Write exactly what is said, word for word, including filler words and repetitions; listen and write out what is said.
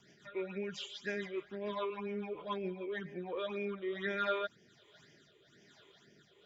الشيطان يخوف أولياءه